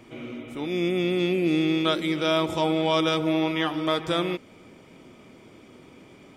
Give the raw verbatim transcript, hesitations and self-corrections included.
ثم إذا خوله نعمة